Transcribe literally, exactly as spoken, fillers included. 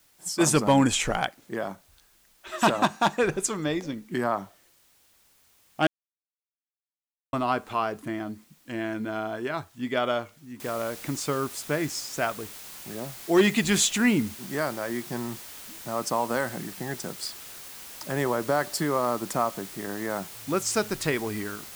This is a bonus track. Yeah. So that's amazing. Yeah. I'm an iPod fan, and uh, yeah, you gotta you gotta conserve space, sadly. Yeah. Or you could just stream. Yeah. Now you can. Now it's all there at your fingertips. Anyway, back to uh, the topic here. Yeah. Let's set the table here.